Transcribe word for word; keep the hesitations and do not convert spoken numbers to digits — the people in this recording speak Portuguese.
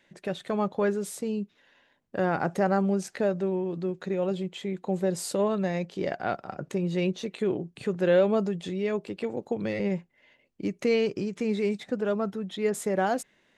Que acho que é uma coisa assim, ah, até na música do, do Criolo a gente conversou, né? Que a- a- tem gente que o, que o drama do dia é o que que eu vou comer. E tem, e tem gente que o drama do dia será.